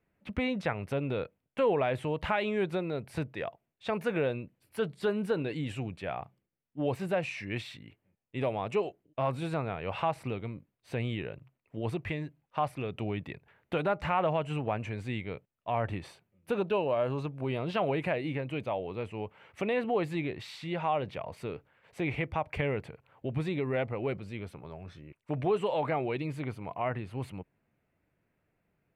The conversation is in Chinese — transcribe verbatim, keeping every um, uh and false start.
就编辑讲真的，对我来说，他音乐真的是屌。像这个人，这真正的艺术家，我是在学习，你懂吗？就啊，就这样讲，有 hustler 跟生意人，我是偏 hustler 多一点。对，那他的话就是完全是一个 artist， 这个对我来说是不一样。就像我一开始一开始最早我在说 ，Finesse Boy 是一个嘻哈的角色，是一个 hip hop character， 我不是一个 rapper， 我也不是一个什么东西，我不会说哦，看我一定是个什么 artist 或什么。